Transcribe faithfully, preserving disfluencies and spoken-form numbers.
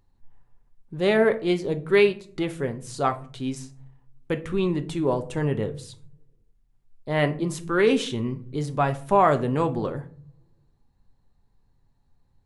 There is a great difference, Socrates, between the two alternatives, and inspiration is by far the nobler.